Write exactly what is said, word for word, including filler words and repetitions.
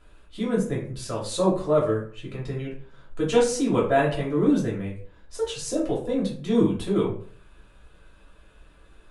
Humans think themselves so clever, she continued, but just see what bad kangaroos they make. Such a simple thing to do, too.